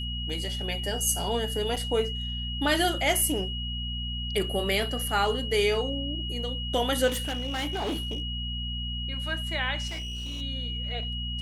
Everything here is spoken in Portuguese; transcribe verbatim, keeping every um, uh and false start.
Em vez de chamar atenção, né? Fazer mais coisas. Mas eu, é assim, eu comento, eu falo e deu, e não tomo as dores pra mim mais, não. E você acha que... É...